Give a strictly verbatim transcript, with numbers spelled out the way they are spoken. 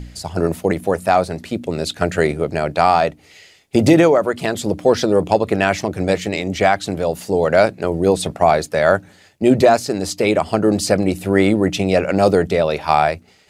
It's one hundred forty-four thousand people in this country who have now died. He did, however, cancel a portion of the Republican National Convention in Jacksonville, Florida. No real surprise there. New deaths in the state, one hundred seventy-three, reaching yet another daily high.